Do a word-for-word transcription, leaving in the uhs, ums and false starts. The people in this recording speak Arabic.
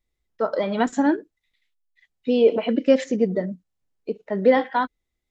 ط- يعني مثلا في بحب كيف سي جدا. التتبيله بتاعته